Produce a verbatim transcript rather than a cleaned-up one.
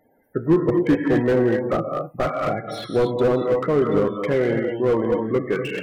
A group of people mainly backpacks walk down a corridor carrying rolling luggage.